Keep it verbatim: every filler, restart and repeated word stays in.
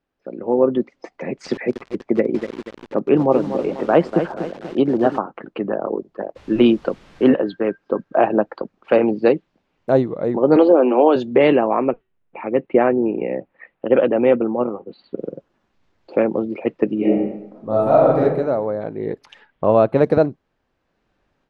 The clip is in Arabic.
فاللي هو برضه تحس بحته كده ايه ده ايه ده طب ايه المرض ده؟ انت عايز تفهم يعني ايه اللي دفعك لكده، او انت ليه؟ طب ايه الاسباب؟ طب اهلك؟ طب فاهم ازاي؟ ايوه ايوه بغض النظر ان هو زباله وعمل حاجات يعني آه، غير ادميه بالمره، بس فاهم قصدي الحته دي يعني. ما هو كده كده هو يعني، هو كده كده